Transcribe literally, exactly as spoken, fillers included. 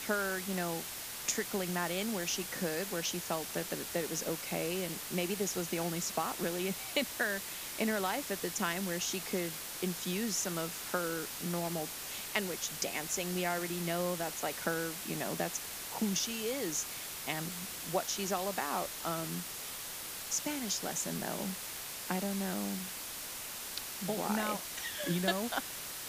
her, you know, trickling that in where she could, where she felt that, that, that it was okay. And maybe this was the only spot really in her in her life at the time where she could infuse some of her normal, and which dancing, we already know that's like her, you know, that's who she is and what she's all about. Um, Spanish lesson though, I don't know why. Now, you know,